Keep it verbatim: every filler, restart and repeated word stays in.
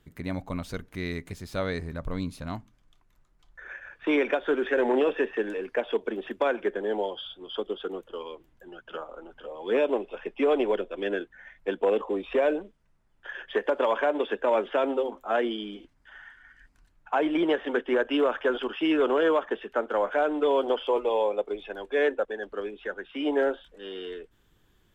queríamos conocer qué, qué se sabe desde la provincia, ¿no? Sí, el caso de Luciano Muñoz es el, el caso principal que tenemos nosotros en nuestro, en nuestro, en nuestro gobierno, en nuestra gestión, y bueno, también el, el Poder Judicial. Se está trabajando, se está avanzando, hay, hay líneas investigativas que han surgido, nuevas, que se están trabajando, no solo en la provincia de Neuquén, también en provincias vecinas. Eh,